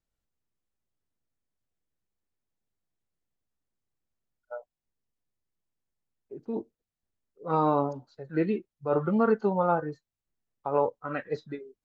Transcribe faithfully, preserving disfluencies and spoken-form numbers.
Itu eh, saya sendiri baru dengar itu malah Riz. Kalau anak S D.